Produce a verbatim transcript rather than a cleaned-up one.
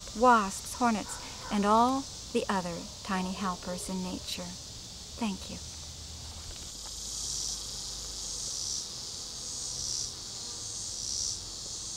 wasps, hornets, and all the other tiny helpers in nature. Thank you.